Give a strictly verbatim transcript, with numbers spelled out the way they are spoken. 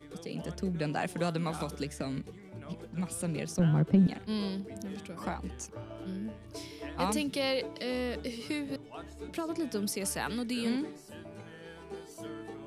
att jag inte tog den där, för då hade man fått liksom massa mer sommarpengar. Mm, jag förstår. Skönt. Mm. Jag ja. tänker, eh, hur pratat lite om C S N, och det är ju mm.